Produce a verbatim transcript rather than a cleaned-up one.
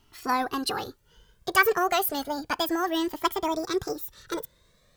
flow and joy. It doesn't all go smoothly, but there's more room for flexibility and peace, and it's